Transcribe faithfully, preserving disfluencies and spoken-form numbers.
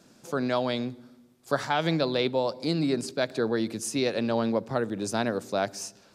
for knowing, for having the label in the inspector where you could see it and knowing what part of your design it reflects.